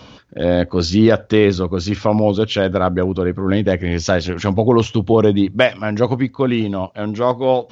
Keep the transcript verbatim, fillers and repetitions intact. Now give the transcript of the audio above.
eh, così atteso, così famoso eccetera abbia avuto dei problemi tecnici. Sai, c'è, c'è un po' quello stupore di beh, ma è un gioco piccolino, è un gioco